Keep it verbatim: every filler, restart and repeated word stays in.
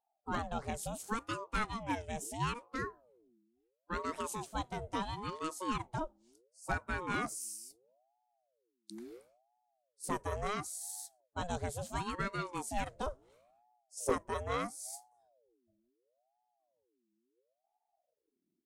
Cuando Jesús fue tentado en el desierto, cuando Jesús fue tentado en el desierto, Satanás, Satanás, cuando Jesús fue llevado al desierto, Satanás